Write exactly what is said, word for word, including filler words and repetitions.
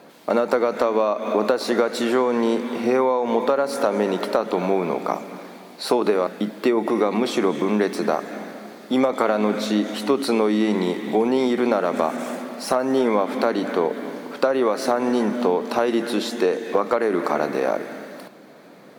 あなた方は私が地上に平和をもたらすために来たと思うのか。そうでは言っておくが、むしろ分裂だ。今からのち一つの家にごにんいるならば、三人は二人と二人は三人と対立して分かれるからである。